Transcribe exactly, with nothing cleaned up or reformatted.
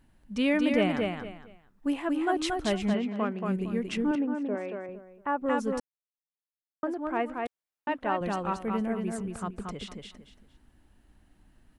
Dear, Dear Madame, Madame, we have we much, much pleasure in informing you that your charming story, Averill's Attack, won the prize of five dollars offered in our recent competition.